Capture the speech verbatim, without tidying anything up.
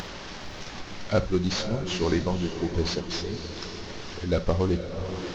Applaudissements sur les bancs du groupe S R C. La parole est